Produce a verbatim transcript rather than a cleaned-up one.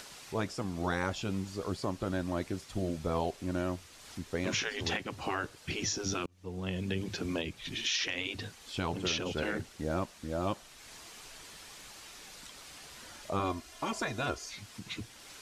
like some rations or something in like his tool belt, you know. Some fancy I'm sure you take apart pieces of the landing to make shade, shelter, and shelter. And shade. Yep, yep. Um, I'll say this.